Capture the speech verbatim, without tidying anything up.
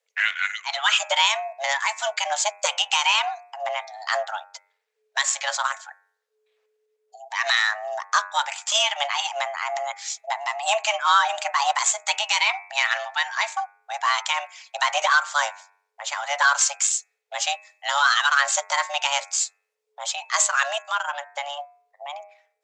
الواحد رام من الايفون كانوا ستة جيجا رام من الاندرويد بس كده صباح الفل. يبقى اقوى بكتير من اي من, من يمكن اه يمكن بقى يبقى ستة جيجا رام يعني على موبايل الايفون، ويبقى كام؟ يبقى دي دي ار خمسة ماشي او دي دي ار ستة ماشي، اللي هو عباره عن ستة آلاف ميجا هرتز ماشي، اسرع مية مره من التانيين فاهماني؟